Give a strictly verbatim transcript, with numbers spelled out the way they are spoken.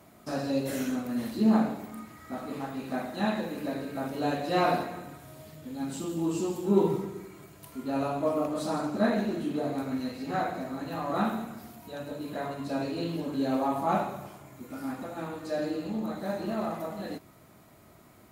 saja itu namanya jihad, tapi hakikatnya ketika kita belajar dengan sungguh-sungguh di dalam pondok pesantren itu juga namanya jihad. Karenanya orang yang ketika mencari ilmu dia wafat di tengah-tengah mencari ilmu, maka dia wafatnya di